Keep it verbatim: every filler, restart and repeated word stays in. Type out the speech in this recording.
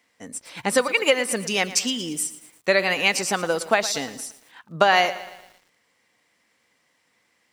And so we're going to get into some D M Ts that are going to answer some of those questions. But